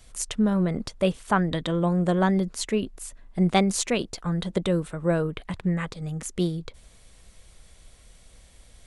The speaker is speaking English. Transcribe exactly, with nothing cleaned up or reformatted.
next moment they thundered along the London streets and then straight onto the Dover Road at maddening speed.